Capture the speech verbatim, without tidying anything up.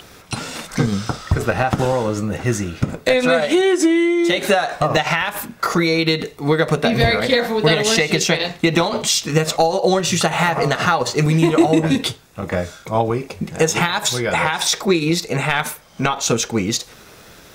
Because the half Laurel is in the hizzy. In the right. hizzy. Take that. Oh. The half created. We're gonna put that. Be very in here, careful right? with we're that. We're gonna shake it straight. Yeah, don't. Sh that's all orange juice I have in the house, and we need it all week. Okay, all week. It's half half squeezed and half not so squeezed.